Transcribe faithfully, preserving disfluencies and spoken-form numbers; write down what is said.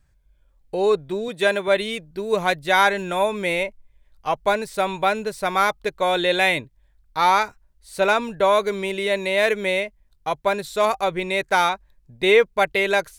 ओ दू जनवरी दू हजार नओमे, अपन सम्बन्ध समाप्त कऽ लेलनि आ स्लमडॉग मिलियनेयरमे अपन सह अभिनेता देव पटेलक